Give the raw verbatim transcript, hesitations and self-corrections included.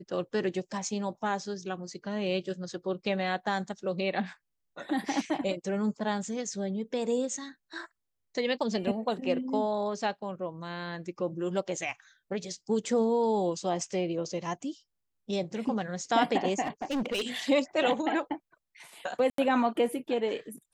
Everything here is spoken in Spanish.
y todo, pero yo casi no paso, es la música de ellos, no sé por qué me da tanta flojera. Entro en un trance de sueño y pereza. Entonces yo me concentro con cualquier Sí. cosa, con romántico, blues, lo que sea. Pero yo escucho Soda Stereo, Cerati, y entro como en un estado de pereza. Increíble, te lo juro. Pues digamos que si quieres,